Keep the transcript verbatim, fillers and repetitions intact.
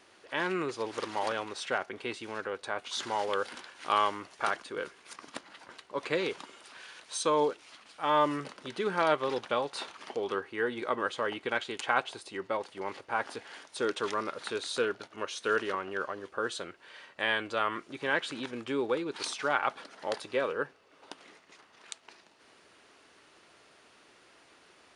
and there's a little bit of MOLLE on the strap in case you wanted to attach a smaller um, pack to it. Okay, so um, you do have a little belt holder here. You, um, or sorry, you can actually attach this to your belt if you want the pack to to, to run to sit a bit more sturdy on your on your person. And um, you can actually even do away with the strap altogether.